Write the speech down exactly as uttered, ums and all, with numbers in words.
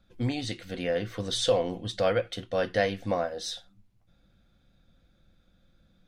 Music video for the song was directed by Dave Meyers.